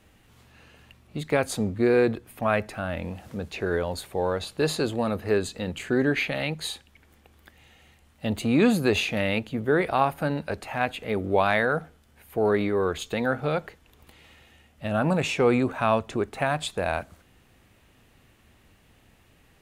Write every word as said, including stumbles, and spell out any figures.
He's got some good fly tying materials for us. This is one of his intruder shanks. And to use this shank, you very often attach a wire for your stinger hook. And I'm going to show you how to attach that.